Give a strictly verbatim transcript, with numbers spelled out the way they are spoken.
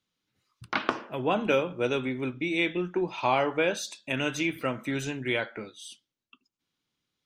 I wonder whether we will be able to harvest energy from fusion reactors.